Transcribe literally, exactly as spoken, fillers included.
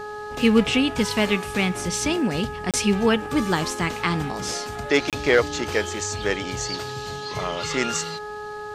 He would treat his feathered friends the same way as he would with livestock animals. Taking care of chickens is very easy uh, since